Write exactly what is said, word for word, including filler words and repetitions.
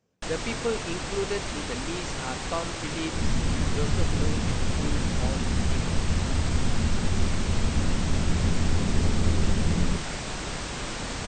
The people included in the list are Tom Phillips, Joseph Luke, Jules Horn.